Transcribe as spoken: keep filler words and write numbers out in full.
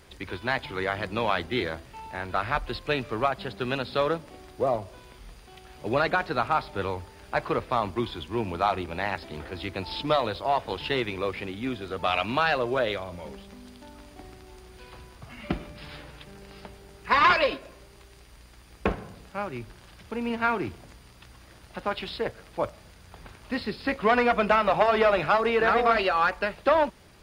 Because naturally I had no idea, and I hopped this plane for Rochester, Minnesota. Well, when I got to the hospital, I could have found Bruce's room without even asking, because you can smell this awful shaving lotion he uses about a mile away almost. Howdy! Howdy? What do you mean, howdy? I thought you're sick. What? This is sick running up and down the hall yelling howdy at everybody? How are you, Arthur? Don't